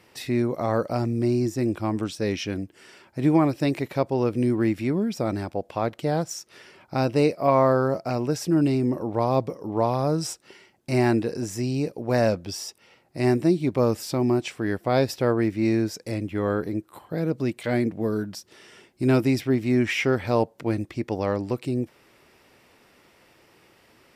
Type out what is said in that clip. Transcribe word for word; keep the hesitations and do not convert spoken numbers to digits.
to our amazing conversation. I do want to thank a couple of new reviewers on Apple Podcasts. Uh, they are a listener named Rob Roz and Z Webbs. And thank you both so much for your five-star reviews and your incredibly kind words. You know, these reviews sure help when people are looking